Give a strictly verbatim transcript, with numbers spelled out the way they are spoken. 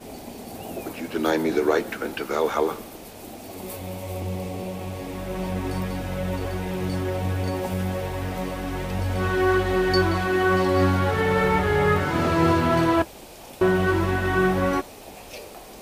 Would you deny me the right to enter Valhalla?